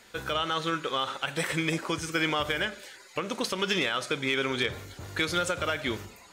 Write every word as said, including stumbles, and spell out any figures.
कराना उसने अटैक करने की कोशिश करी माफिया ने, परंतु कुछ समझ नहीं आया उसका बिहेवियर मुझे कि उसने ऐसा करा क्यों।